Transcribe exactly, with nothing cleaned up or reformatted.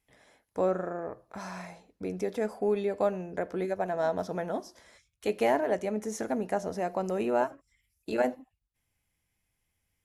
por ay, veintiocho de julio con República de Panamá, más o menos, que queda relativamente cerca de mi casa. O sea, cuando iba, iba en